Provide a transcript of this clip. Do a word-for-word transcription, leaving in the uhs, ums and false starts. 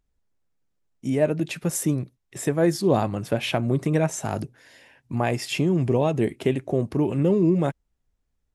E era do tipo assim, você vai zoar, mano, você vai achar muito engraçado. Mas tinha um brother que ele comprou não uma